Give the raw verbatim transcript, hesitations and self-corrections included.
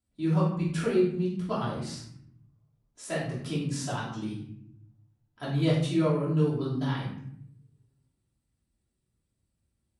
"You have betrayed me twice," said the king sadly, "and yet you are a noble knight."